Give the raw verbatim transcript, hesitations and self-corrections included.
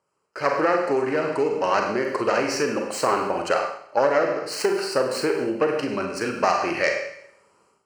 کھپڑا کوڈیا کو بعد میں کھدائی سے نقصان پہنچا اور اب صرف سب سے اوپر کی منزل باقی ہے۔